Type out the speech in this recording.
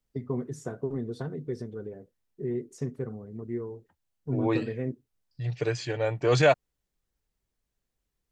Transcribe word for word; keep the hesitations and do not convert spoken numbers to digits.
y come- está comiendo sano y pues en realidad eh, se enfermó y murió un montón Uy, de gente. impresionante. O sea,